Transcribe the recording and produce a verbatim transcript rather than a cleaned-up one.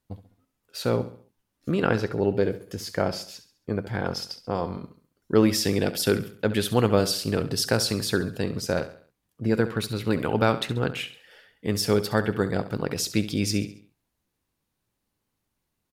So me and Isaac a little bit have discussed in the past um, releasing an episode of just one of us, you know, discussing certain things that the other person doesn't really know about too much. And so it's hard to bring up in like a speakeasy.